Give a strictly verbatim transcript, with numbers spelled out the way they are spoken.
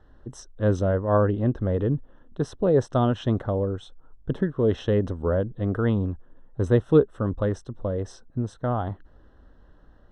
It's, as I've already intimated, display astonishing colors, particularly shades of red and green, as they flit from place to place in the sky.